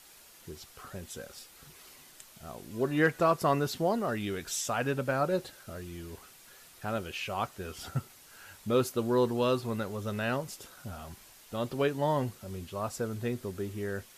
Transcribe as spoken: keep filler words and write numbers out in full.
his princess. Uh, what are your thoughts on this one? Are you excited about it? Are you kind of as shocked as most of the world was when it was announced? Um, don't have to wait long. I mean, July seventeenth will be here